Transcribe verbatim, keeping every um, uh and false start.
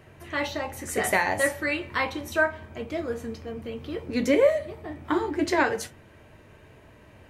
Hashtag success. success. They're free. iTunes Store. I did listen to them. Thank you. You did? Yeah. Oh, good job. It's